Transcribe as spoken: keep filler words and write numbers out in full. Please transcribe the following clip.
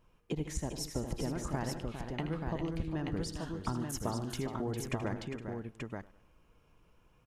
It accepts both Democratic and Republican members on its volunteer board of directors.